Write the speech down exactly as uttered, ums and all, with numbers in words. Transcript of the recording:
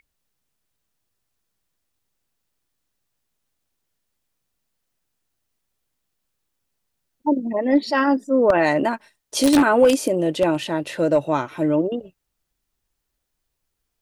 那你还能刹住哎，那其实蛮危险的。这样刹车的话，很容易。